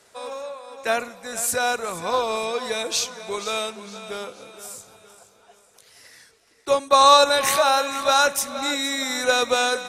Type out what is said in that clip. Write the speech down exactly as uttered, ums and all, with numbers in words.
درد سرهایش بلند است، دنبال خلوت می رود